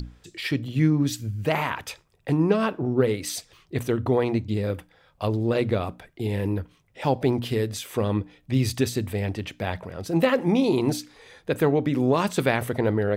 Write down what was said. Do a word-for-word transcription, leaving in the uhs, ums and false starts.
should use that and not race if they're going to give a leg up in helping kids from these disadvantaged backgrounds. And that means that there will be lots of African American